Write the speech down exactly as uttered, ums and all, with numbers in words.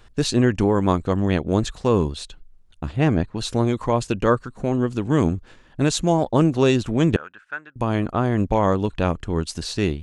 This inner door Montgomery at once closed. A hammock was slung across the darker corner of the room, and a small unglazed window defended by an iron bar looked out towards the sea.